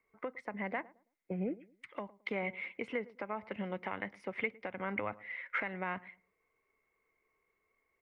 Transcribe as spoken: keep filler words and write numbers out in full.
brukssamhälle. Mm. Och eh, i slutet av artonhundratalet så flyttade man då själva